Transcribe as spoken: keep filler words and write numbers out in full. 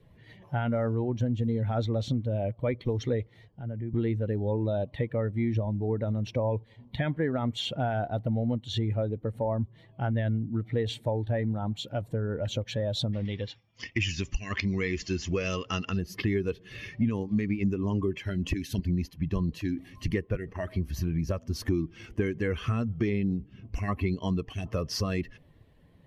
And our roads engineer has listened uh, quite closely, and I do believe that he will uh, take our views on board and install temporary ramps uh, at the moment to see how they perform, and then replace full-time ramps if they're a success and they're needed. Issues of parking raised as well, and, and it's clear that, you know, maybe in the longer term too, something needs to be done to to get better parking facilities at the school. There, there had been parking on the path outside.